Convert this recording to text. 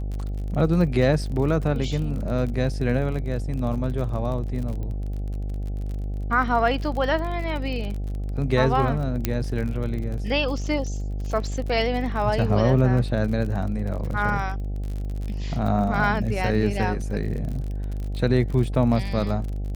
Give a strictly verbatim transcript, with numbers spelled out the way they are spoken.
मतलब तूने गैस बोला था, लेकिन मशीन। अ, गैस सिलेंडर वाला गैस नहीं, नॉर्मल जो हवा होती है ना वो। हाँ हवाई तो बोला था मैंने अभी। तूने गैस हवा। बोला ना, गैस सिलेंडर वाली गैस। नहीं उससे सबसे पहले मैंने हवा अच्छा ही हवा बोला बोला था। था, शायद मेरा ध्यान नहीं रहा होगा शायद। हाँ। हाँ हाँ नहीं, ध्यान सही है नहीं रहा सही है आपका। सही है। चलिए एक पूछता हूँ मस्त हम्म। वाला।